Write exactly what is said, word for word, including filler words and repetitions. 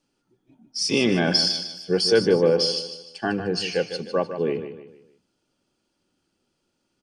Seeing this, Thrasybulus turned his ships abruptly.